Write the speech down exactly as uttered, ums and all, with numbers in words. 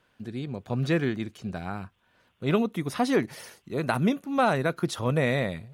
들이 뭐 범죄를 일으킨다. 뭐 이런 것도 있고 사실 난민뿐만 아니라 그 전에